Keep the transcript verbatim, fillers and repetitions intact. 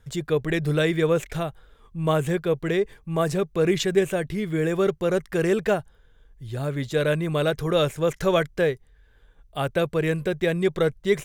ची कपडेधुलाई व्यवस्था माझे कपडे माझ्या परिषदेसाठी वेळेवर परत करेल का या विचारानी मला थोडं अस्वस्थ वाटतंय. आतापर्यंत त्यांनी प्रत्येक